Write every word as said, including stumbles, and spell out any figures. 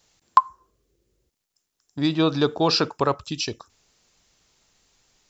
видео для кошек про птичек